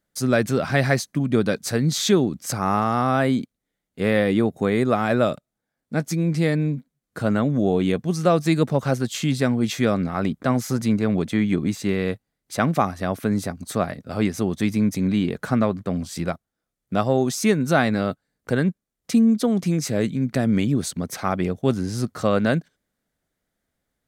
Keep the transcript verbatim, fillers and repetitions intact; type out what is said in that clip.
是来自 Hi Hi Studio 的陈秀才，耶，又回来了。那今天可能我也不知道这个 podcast 的去向会去到哪里，但是今天我就有一些想法想要分享出来，然后也是我最近经历也看到的东西啦。然后现在呢，可能听众听起来应该没有什么差别，或者是可能